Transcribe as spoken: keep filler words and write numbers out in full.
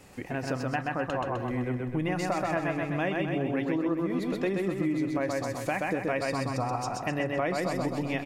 and it's a macro type review. We now start having maybe more regular reviews, but these reviews are based on fact, they're based on data, and they're based on looking at